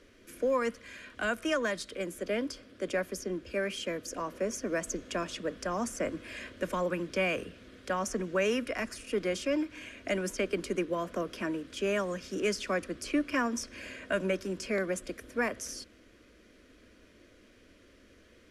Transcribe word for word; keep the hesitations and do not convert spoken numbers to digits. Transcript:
Fourth of the alleged incident, the Jefferson Parish Sheriff's Office arrested Joshua Dawson the following day. Dawson waived extradition and was taken to the Walthall County Jail. He is charged with two counts of making terroristic threats